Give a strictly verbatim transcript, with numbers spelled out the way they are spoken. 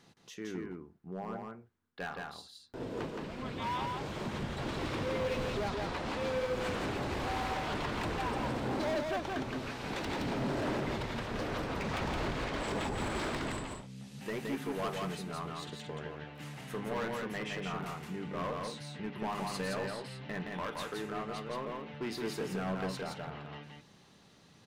two, one, douse. Thank you for watching this Nautilus tutorial. For more information on new boats, new quantum sails, and parts for your Nautilus boat, please visit nautilus dot com.